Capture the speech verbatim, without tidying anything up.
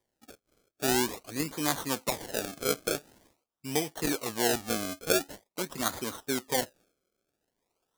for an international platform author, multi-award-winning coach, international speaker,